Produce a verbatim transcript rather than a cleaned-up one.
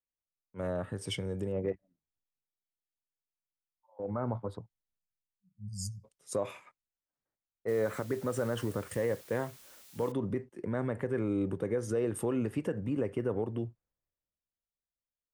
ما احسش ان الدنيا جايه مهما حصل. بالظبط صح. آه، حبيت مثلا اشوي فرخايه بتاع، برضو البيت مهما كانت البوتاجاز زي الفل في تتبيله كده برضو.